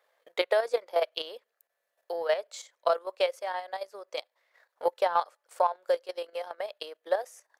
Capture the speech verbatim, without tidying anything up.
detergent है ए O H और वो कैसे आयोनाइज होते हैं, वो क्या फॉर्म करके देंगे हमें, ए प्लस